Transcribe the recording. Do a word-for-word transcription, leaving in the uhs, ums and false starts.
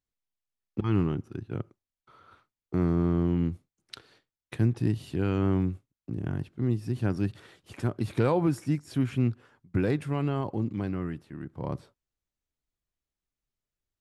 neunundneunzig, ja. Ähm, könnte ich, ähm, ja, ich bin mir nicht sicher. Also ich, ich, glaub, ich glaube, es liegt zwischen Blade Runner und Minority Report.